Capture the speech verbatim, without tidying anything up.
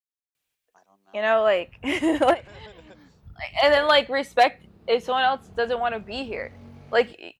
I don't know. You know, like, like, and then like respect if someone else doesn't want to be here. Like,